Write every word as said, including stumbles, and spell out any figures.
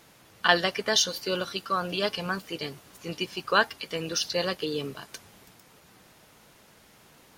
Aldaketa soziologiko handiak eman ziren, zientifikoak eta industrialak gehienbat.